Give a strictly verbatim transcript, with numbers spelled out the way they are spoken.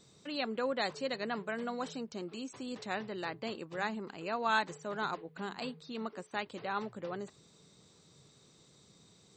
Maryam Dauda ce daga nan birnin Washington D C tare da Ladan Ibrahim Ayawa da sauran abokan aiki muka sake dawo muku da wani